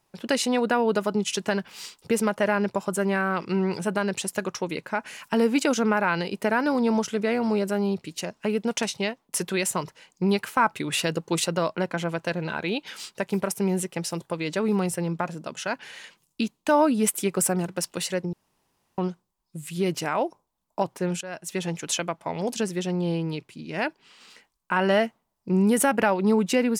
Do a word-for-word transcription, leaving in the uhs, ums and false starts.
Tutaj się nie udało udowodnić, czy ten pies ma te rany pochodzenia mm, zadane przez tego człowieka, ale widział, że ma rany i te rany uniemożliwiają mu jedzenie i picie, a jednocześnie, cytuję sąd, nie kwapił się do pójścia do lekarza weterynarii. Takim prostym językiem sąd powiedział i moim zdaniem bardzo dobrze. I to jest jego zamiar bezpośredni. On wiedział o tym, że zwierzęciu trzeba pomóc, że zwierzę nie je, nie pije, ale nie zabrał, nie udzielił